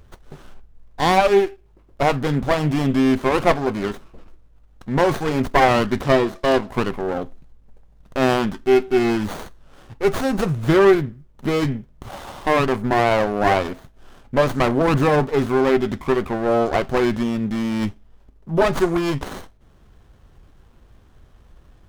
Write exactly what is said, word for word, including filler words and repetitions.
I have been playing D and D for a couple of years, mostly inspired because of Critical Role. And it is, it's, it's a very big part of my life. Most of my wardrobe is related to Critical Role. I play D and D once a week,